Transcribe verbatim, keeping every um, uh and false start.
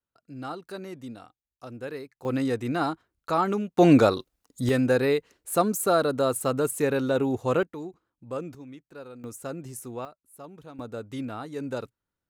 ನಾಲ್ಕನೇ ದಿನ ಅಂದರೆ ಕೊನೆಯ ದಿನ ಕಾಣುಂ ಪೊಂಗಲ್, ಎಂದರೆ ಸಂಸಾರದ ಸದಸ್ಯರೆಲ್ಲರೂ ಹೊರಟು ಬಂಧುಮಿತ್ರರನ್ನು ಸಂಧಿಸುವ ಸಂಭ್ರಮದ ದಿನ ಎಂದರ್ಥ.